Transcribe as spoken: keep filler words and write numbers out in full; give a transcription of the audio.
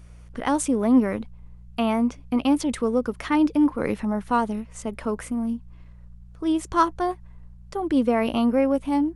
But Elsie lingered, and, in answer to a look of kind inquiry from her father, said coaxingly, "Please, Papa, don't be very angry with him.